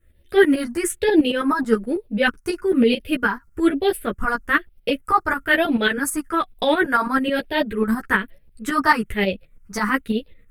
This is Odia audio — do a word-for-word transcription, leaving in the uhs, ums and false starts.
ଏକ ନିର୍ଦ୍ଦିଷ୍ଟ ନିୟମ ଯୋଗୁଁ ବ୍ୟକ୍ତିକୁ ମିଳିଥିବା ପୂର୍ବ ସଫଳତା ଏକ ପ୍ରକାର ମାନସିକ ଅନମନୀୟତା ଦୃଢ଼ତା ଯୋଗାଇଥାଏ, ଯାହାକି